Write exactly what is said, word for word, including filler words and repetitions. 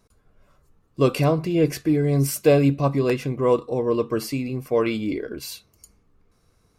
The county experienced steady population growth over the preceding forty years.